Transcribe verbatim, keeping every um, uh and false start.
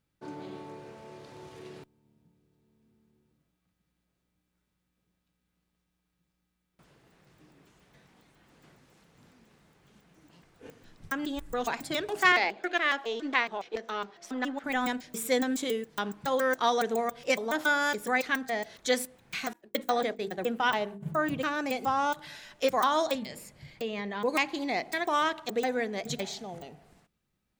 I'm being real back to him. Saturday, we're going to have a impact call. It's um, some print on them. We send them to um, soldiers all over the world. It's a lot of fun. It's the right time to just have a good fellowship with each other. Invite for you to come and get involved. It's for all ages. And um, we're backing at ten o'clock. It'll be over in the educational room.